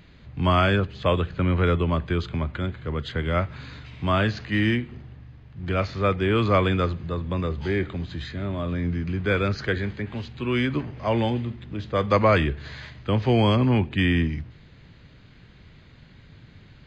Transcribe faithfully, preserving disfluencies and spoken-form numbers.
mas saldo aqui também o vereador Matheus Camacan, que acaba de chegar, mas que, graças a Deus, além das, das bandas B, como se chama, além de lideranças que a gente tem construído ao longo do, do estado da Bahia. Então foi um ano que